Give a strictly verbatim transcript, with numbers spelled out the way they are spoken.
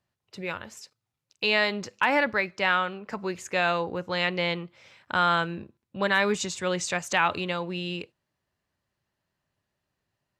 to be honest. And I had a breakdown a couple weeks ago with Landon um, when I was just really stressed out. You know, we